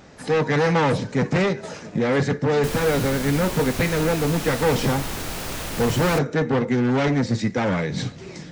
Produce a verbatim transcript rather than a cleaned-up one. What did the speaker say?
Todos queremos que esté, y a veces puede estar, a veces no, porque está inaugurando muchas cosas, por suerte, porque Uruguay necesitaba eso.